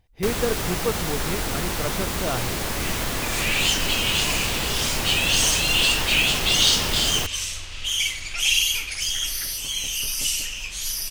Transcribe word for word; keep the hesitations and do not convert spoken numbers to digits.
हे तर खूपच मोठे आणि प्रशस्त आहे.